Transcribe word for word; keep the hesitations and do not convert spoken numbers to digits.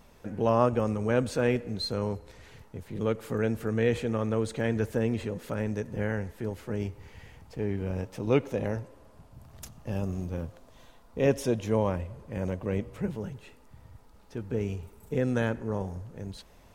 blog on the website, and so if you look for information on those kind of things, you'll find it there, and feel free to uh, to look there. And uh, it's a joy and a great privilege to be in that role. And